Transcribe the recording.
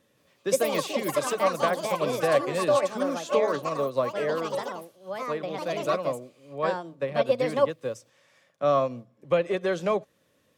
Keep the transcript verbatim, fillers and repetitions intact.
This thing is huge. It's sitting on the back of someone's deck, and it is two stories, one of those like air inflatable things. I don't know what they had to do to get this. Um, but it, there's no